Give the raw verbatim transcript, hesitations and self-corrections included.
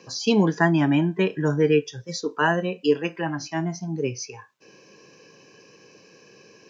simultáneamente los derechos de su padre y reclamaciones en Grecia.